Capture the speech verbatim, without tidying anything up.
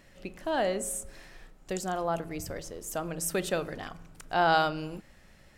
because there's not a lot of resources. So I'm going to switch over now. Um,